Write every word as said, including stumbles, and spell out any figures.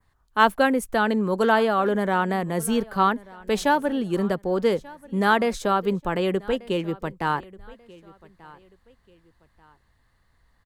ஆப்கானிஸ்தானின் முகலாய ஆளுநரான நசீர் கான் பெஷாவரில் இருந்தபோது நாடெர் ஷாவின் படையெடுப்பைக் கேள்விப்பட்டார்.